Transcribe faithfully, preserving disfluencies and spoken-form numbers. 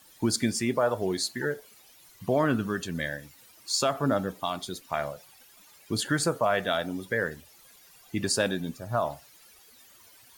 who was conceived by the Holy Spirit, born of the Virgin Mary, suffered under Pontius Pilate, was crucified, died, and was buried. He descended into hell.